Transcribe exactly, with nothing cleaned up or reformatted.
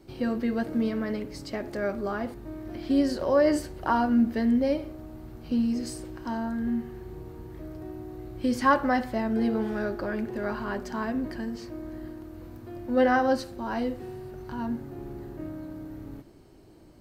He'll be with me in my next chapter of life. He's always um, been there. He's um, he's helped my family when we were going through a hard time, because when I was five, um,